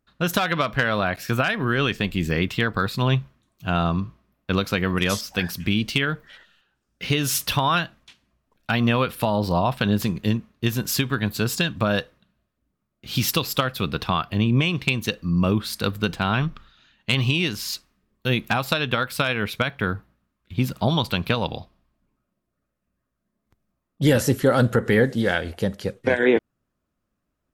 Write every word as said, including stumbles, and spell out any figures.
Let's talk about Parallax, because I really think he's A tier personally. Um, it looks like everybody else thinks B tier. His taunt, I know it falls off and isn't it isn't super consistent, but he still starts with the taunt and he maintains it most of the time. And he is like outside of Darkseid or Spectre, he's almost unkillable. Yes, if you're unprepared, yeah, you can't kill. Very